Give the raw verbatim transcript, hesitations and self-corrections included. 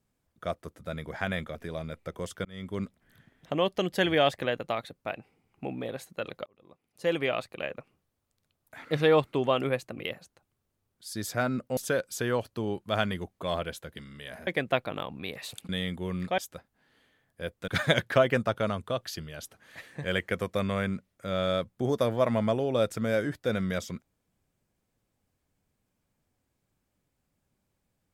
katsoa tätä niin kuin hänen tilannetta, koska niin kuin... Hän on ottanut selviä askeleita taaksepäin mun mielestä tällä kaudella. Selviä askeleita. Ja se johtuu vain yhdestä miehestä. Siis hän on, se, se johtuu vähän niin kuin kahdestakin miehestä. Kaiken takana on mies. Niin kuin... Ka- että kaiken takana on kaksi miestä. Eli tota noin, äh, puhutaan varmaan, mä luulen, että se meidän yhteinen mies on